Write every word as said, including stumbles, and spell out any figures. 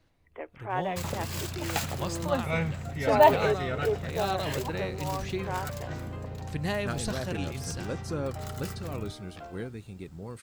The product has to be طيارة مدري إنه شيء في النهاية مسخر الإنسان. Let's uh let's tell our listeners where they can get more